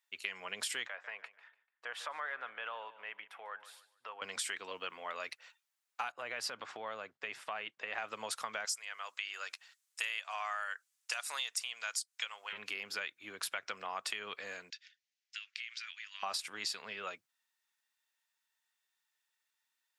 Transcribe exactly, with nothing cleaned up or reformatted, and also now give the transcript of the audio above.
game winning streak. I think they're somewhere in the middle, maybe towards the winning streak a little bit more. Like, I, like I said before, like they fight, they have the most comebacks in the M L B. Like they are definitely a team that's going to win games that you expect them not to. And the games that we lost recently, like